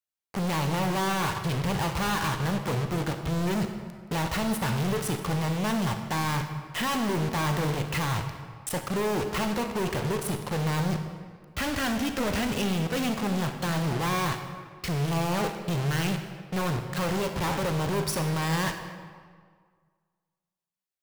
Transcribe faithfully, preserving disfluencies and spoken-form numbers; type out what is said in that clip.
คุณยายเล่าว่าเห็นท่านเอาผ้าอาบน้ำฝนปูกับพื้นแล้วท่านสั่งให้ลูกศิษย์คนนั้นนั่งหลับตาห้ามลืมตาโดยเด็ดขาดสักครู่ท่านก็คุยกับลูกศิษย์คนนั้นทั้งทางที่ตัวท่านเองก็ยังคงหลับตาอยู่ว่าถึงแล้วเห็นไหมโน่นเขาเรียกพระบรมรูปทรงม้า